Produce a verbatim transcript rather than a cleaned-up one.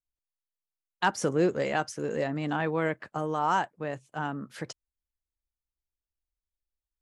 Absolutely. Absolutely. I mean, I work a lot with um, fertility